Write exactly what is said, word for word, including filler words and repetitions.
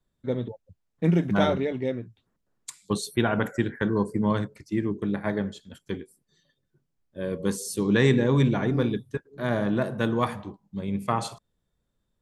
جامد والله. انريك بتاع لا، الريال جامد. بص في لعيبه كتير حلوه وفي مواهب كتير وكل حاجه، مش هنختلف. آه، بس قليل قوي اللعيبه اللي بتبقى لا ده لوحده ما ينفعش